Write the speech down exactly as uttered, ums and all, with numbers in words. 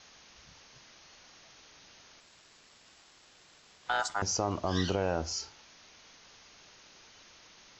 Сан Андреас.